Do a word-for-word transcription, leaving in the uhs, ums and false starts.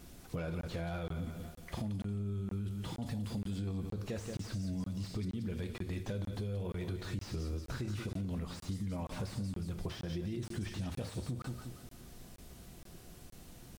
Voilà, donc il y a trente-deux, trente et un trente-deux podcasts qui sont disponibles avec des tas d'auteurs et d'autrices très différents dans leur style, leur façon d'approcher la B D. Ce que je tiens à faire surtout,